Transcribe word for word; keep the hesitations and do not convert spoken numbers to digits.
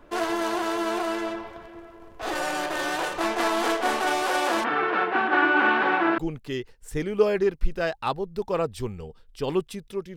গুণকে সেলুলয়েডের ফিতায় আবদ্ধ করার জন্য চলচ্চিত্রটির